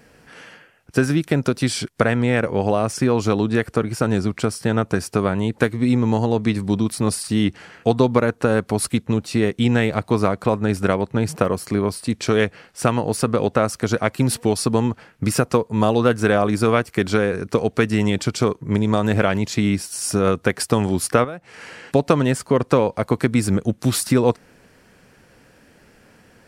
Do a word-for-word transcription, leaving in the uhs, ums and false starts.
Cez víkend totiž premiér ohlásil, že ľudia, ktorí sa nezúčastnia na testovaní, tak by im mohlo byť v budúcnosti odobreté poskytnutie inej ako základnej zdravotnej starostlivosti, čo je samo o sebe otázka, že akým spôsobom by sa to malo dať zrealizovať, keďže to opäť je niečo, čo minimálne hraničí s textom v ústave. Potom neskôr to ako keby sme upustil od